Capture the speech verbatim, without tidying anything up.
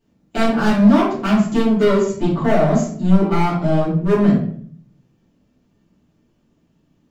And I'm not asking this because you are a woman.